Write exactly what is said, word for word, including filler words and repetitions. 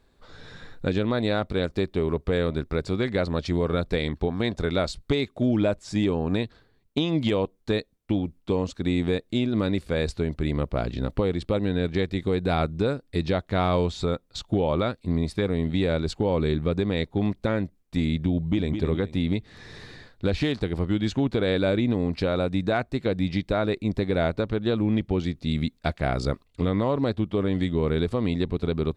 La Germania apre al tetto europeo del prezzo del gas, ma ci vorrà tempo, mentre la speculazione inghiotte tutto, scrive il Manifesto in prima pagina. Poi risparmio energetico e D A D, è già caos scuola, il Ministero invia alle scuole il vademecum, tanti i dubbi, le interrogativi. La scelta che fa più discutere è la rinuncia alla didattica digitale integrata per gli alunni positivi a casa. La norma è tuttora in vigore e le famiglie potrebbero